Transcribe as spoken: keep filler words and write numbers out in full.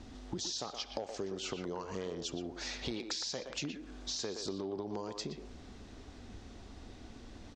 With such offerings from your hands will he accept you, says the Lord Almighty.